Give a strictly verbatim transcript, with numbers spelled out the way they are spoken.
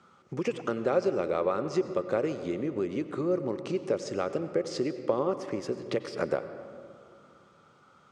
بہٕ چھُس اندازٕ لگاوان زِ بہٕ کرٕ ییٚمہِ ؤرۍ غٲر مُلکی ترسیلاتن پٮ۪ٹھ صرف پانٛژھ فیصد ٹیکس ادا۔